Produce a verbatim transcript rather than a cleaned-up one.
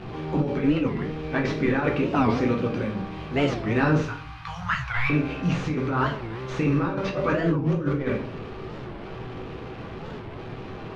Como Penélope, a esperar que pase el otro tren. La esperanza toma el tren y se va, se marcha para no volver.